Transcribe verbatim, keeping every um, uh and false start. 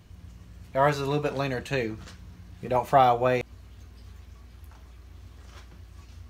Ours is a little bit leaner too. You don't fry away.